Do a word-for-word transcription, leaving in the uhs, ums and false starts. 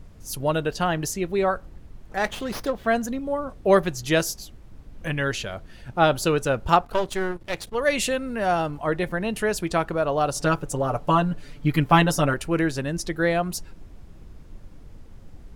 It's one at a time to see if we are actually still friends anymore, or if it's just inertia. Um, so it's a pop culture exploration, um, our different interests. We talk about a lot of stuff. It's a lot of fun. You can find us on our Twitters and Instagrams.